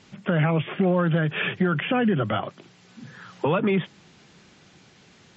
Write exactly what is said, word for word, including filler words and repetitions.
the House floor that you're excited about? Well, let me